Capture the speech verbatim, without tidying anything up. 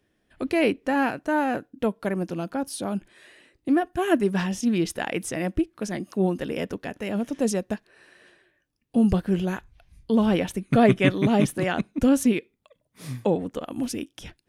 okei, tää, tää dokkari me tullaan katsomaan. Niin mä päätin vähän sivistää itseäni ja pikkasen kuuntelin etukäteen. Ja mä totesin, että onpa kyllä laajasti kaikenlaista ja tosi outoa musiikkia.